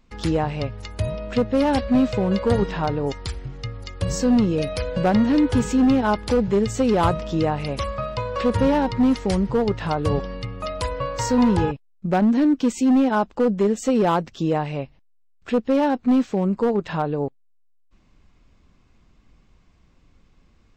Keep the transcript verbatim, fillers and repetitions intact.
किया है। कृपया अपने फोन को उठा लो। सुनिए, बंधन किसी ने आपको दिल से याद किया है। कृपया अपने फोन को उठा लो। सुनिए, बंधन किसी ने आपको दिल से याद किया है। कृपया अपने फोन को उठा लो।